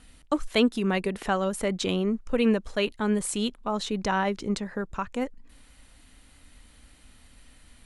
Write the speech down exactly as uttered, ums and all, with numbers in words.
"Oh, thank you, my good fellow," said Jane, putting the plate on the seat while she dived into her pocket.